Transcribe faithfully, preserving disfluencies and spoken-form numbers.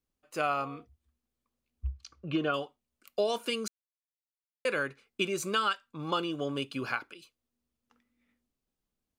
um, you know, all things considered, it is not money will make you happy.